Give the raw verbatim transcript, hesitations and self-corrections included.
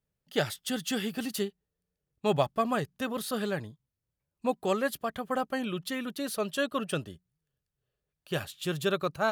କି ଆଶ୍ଚର୍ଯ୍ୟ ହେଇଗଲି ଯେ ମୋ ବାପାମାଆ ଏତେ ବର୍ଷ ହେଲାଣି ମୋ କଲେଜ ପାଠପଢ଼ା ପାଇଁ ଲୁଚେଇ ଲୁଚେଇ ସଞ୍ଚୟ କରୁଚନ୍ତି! କି ଆଶ୍ଚର୍ଯ୍ୟର କଥା!